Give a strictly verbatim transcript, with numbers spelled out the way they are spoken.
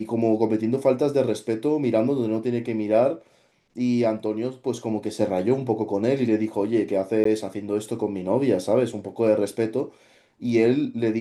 y como cometiendo faltas de respeto, mirando donde no tiene que mirar. Y Antonio, pues como que se rayó un poco con él y le dijo, oye, ¿qué haces haciendo esto con mi novia? ¿Sabes? Un poco de respeto. Y él le